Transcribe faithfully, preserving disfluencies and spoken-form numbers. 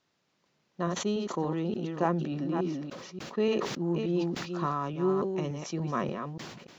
Nasi Goreng Ikan Bilis Kueh Ubi Kayu and Siew Mai